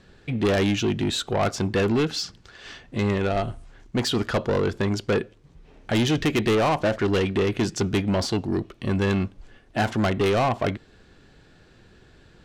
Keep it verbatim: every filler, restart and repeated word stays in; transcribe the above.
Day I usually do squats and deadlifts, and uh, mixed with a couple other things. But I usually take a day off after leg day because it's a big muscle group, and then after my day off, I